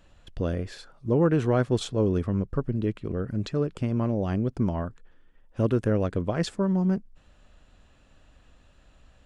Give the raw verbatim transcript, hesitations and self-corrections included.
place, lowered his rifle slowly from the perpendicular until it came on a line with the mark, held it there like a vise for a moment,